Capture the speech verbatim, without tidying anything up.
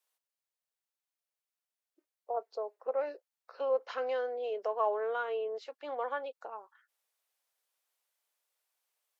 맞아. 그럴, 그, 당연히 너가 온라인 쇼핑몰 하니까